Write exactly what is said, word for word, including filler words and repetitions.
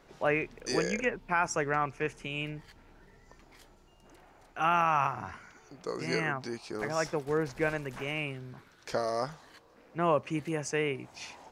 Like yeah. when you get past like round fifteen, ah, those damn, get ridiculous. I got like the worst gun in the game. Car. No, a P P S H.